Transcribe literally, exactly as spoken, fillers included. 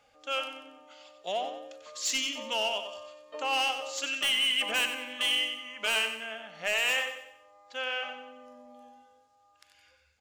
Ob sie noch das Leben lieben hätten.